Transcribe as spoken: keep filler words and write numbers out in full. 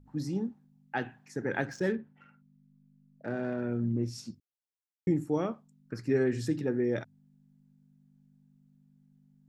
cousine qui s'appelle Axel. Euh, mais si, une fois, parce que je sais qu'il avait